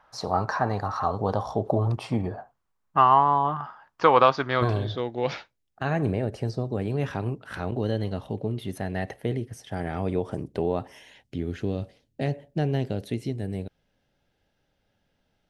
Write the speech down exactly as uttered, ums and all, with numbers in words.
喜欢看那个韩国的后宫剧。啊，这我倒是没有听嗯，说过。啊，你没有听说过？因为韩韩国的那个后宫剧在 Netflix 上，然后有很多，比如说，哎，那那个最近的那个。